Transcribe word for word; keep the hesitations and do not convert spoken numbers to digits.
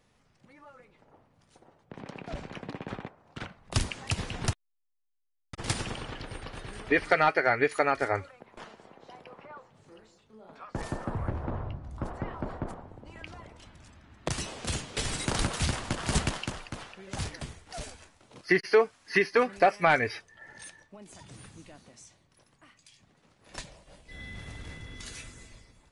Wirf Granate ran, wirf Granate ran. Siehst du? Siehst du? Das meine ich.